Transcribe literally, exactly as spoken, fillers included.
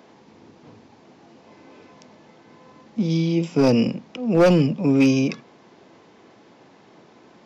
Even when we